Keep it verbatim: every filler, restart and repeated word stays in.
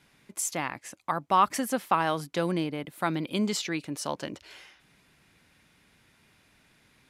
Stacks are boxes of files donated from an industry consultant.